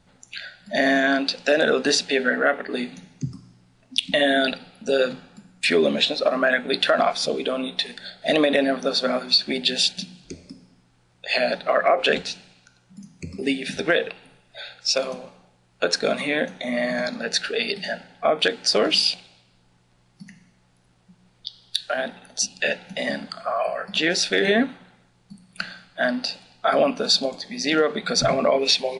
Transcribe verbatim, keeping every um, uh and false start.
and then it will disappear very rapidly, and the fuel emissions automatically turn off, so we don't need to animate any of those values. We just had our object leave the grid. So let's go in here and let's create an object source. Alright, let's add in our geosphere here, and I want the smoke to be zero because I want all the smoke